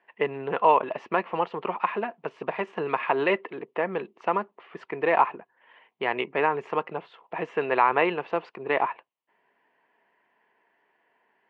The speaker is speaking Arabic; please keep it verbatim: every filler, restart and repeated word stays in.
إن آه، الأسماك في مرسى مطروح أحلى، بس باحس المحلات اللي بتعمل سمك في إسكندرية أحلى، يعني بعيد عن السمك نفسه، باحس إن العمايل نفسها في إسكندرية أحلى.